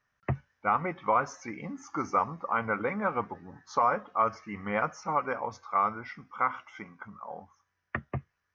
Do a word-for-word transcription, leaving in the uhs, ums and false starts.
Damit weist sie insgesamt eine längere Brutzeit als die Mehrzahl der australischen Prachtfinken auf.